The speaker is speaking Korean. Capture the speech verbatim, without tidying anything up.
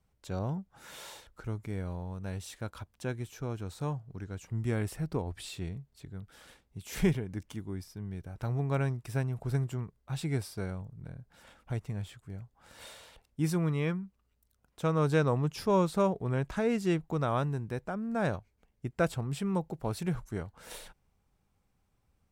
죠? 그러게요. 날씨가 갑자기 추워져서 우리가 준비할 새도 없이 지금 이 추위를 느끼고 있습니다. 당분간은 기사님 고생 좀 하시겠어요. 네, 화이팅 하시고요. 이승우님, 전 어제 너무 추워서 오늘 타이즈 입고 나왔는데 땀나요. 이따 점심 먹고 벗으려고요.